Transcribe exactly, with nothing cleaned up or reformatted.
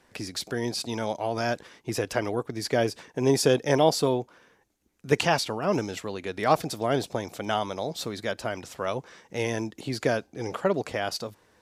He's experienced, you know, all that. He's had time to work with these guys. And then he said, and also the cast around him is really good. The offensive line is playing phenomenal, so he's got time to throw. And he's got an incredible cast of